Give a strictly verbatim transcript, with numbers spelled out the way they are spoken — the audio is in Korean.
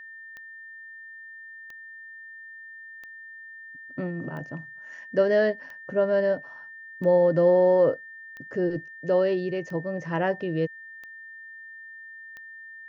응, 맞아. 너는 그러면은 뭐 너 그 너의 일에 적응 잘하기 위해